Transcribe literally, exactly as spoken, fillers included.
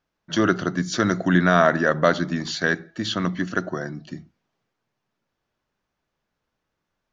Maggiore tradizione culinaria a base di insetti sono più frequenti.